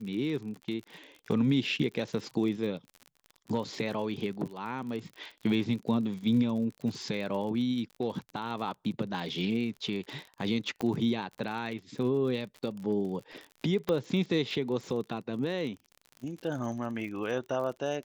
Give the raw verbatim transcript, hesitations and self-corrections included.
mesmo, que eu não mexia com essas coisas igual cerol irregular, mas de vez em quando vinha um com cerol e cortava a pipa da gente, a gente corria atrás, isso é época boa. Pipa assim você chegou a soltar também? Então, meu amigo, eu tava até